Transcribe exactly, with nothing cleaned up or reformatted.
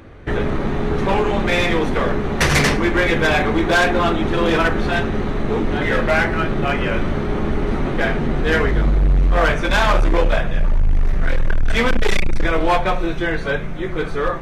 Total manual start. We bring it back. Are we back on utility one hundred percent? Nope, not yet. Back on, not yet. Okay, there we go. All right, so now it's a roll back down. All right. Human beings are going to walk up to the turn set. You could, sir.